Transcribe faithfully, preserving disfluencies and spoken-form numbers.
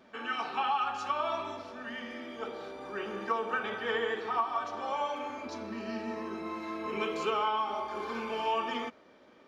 When your hearts are free, bring your renegade heart home to me in the dark of the morning.